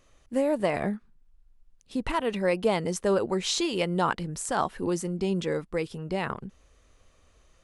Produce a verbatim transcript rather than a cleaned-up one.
There, there. He patted her again as though it were she and not himself who was in danger of breaking down.